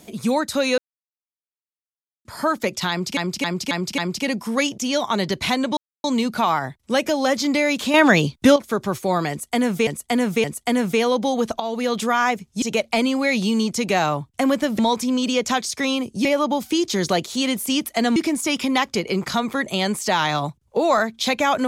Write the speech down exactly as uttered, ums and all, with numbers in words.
Your Toyota. Perfect time to, time, to, time, to, time, to, time to get a great deal on a dependable new car. Like a legendary Camry, built for performance and events and events and available with all-wheel drive to get anywhere you need to go. And with a multimedia touchscreen, available features like heated seats and a, you can stay connected in comfort and style. Or check out an